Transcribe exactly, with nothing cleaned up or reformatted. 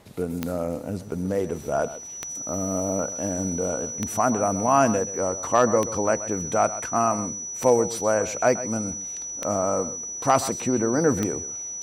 been uh, has been made of that. Uh, and uh, you can find it online at uh, cargocollective.com forward slash Eichmann uh, prosecutor interview.